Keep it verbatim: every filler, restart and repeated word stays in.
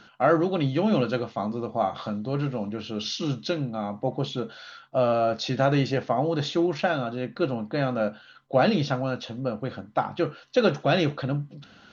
而如果你拥有了这个房子的话，很多这种就是市政啊，包括是呃其他的一些房屋的修缮啊，这些各种各样的管理相关的成本会很大，就这个管理可能